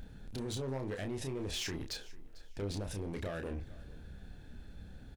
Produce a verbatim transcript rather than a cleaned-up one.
There was no longer anything in the street. There was nothing in the garden.